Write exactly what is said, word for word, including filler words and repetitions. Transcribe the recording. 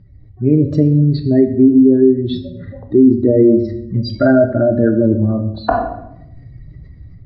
Many teens make videos these days inspired by their role models.